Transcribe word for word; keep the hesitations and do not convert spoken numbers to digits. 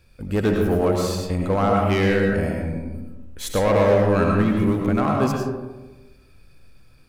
get a divorce and go out here and start over and regroup and all this